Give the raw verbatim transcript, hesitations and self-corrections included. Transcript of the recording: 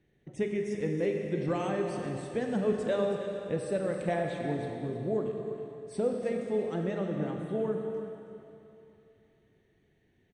Tickets and make the drives and spend the hotel, et cetera. Cash was rewarded. So thankful I'm in on the ground floor.